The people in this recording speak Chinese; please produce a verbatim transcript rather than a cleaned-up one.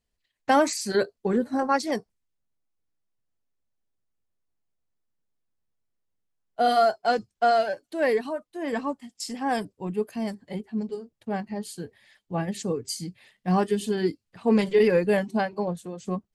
当时我就突然发现，呃呃呃，对，然后对，然后他其他人我就看见，哎，他们都突然开始玩手机，然后就是后面就有一个人突然跟我说说。